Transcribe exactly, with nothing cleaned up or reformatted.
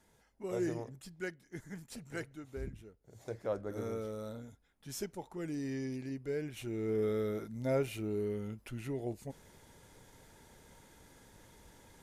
Bon, allez, une petite blague, de... une petite blague de Belge. D'accord, une blague de euh, Belge. Tu sais pourquoi les, les Belges euh, nagent euh, toujours au fond?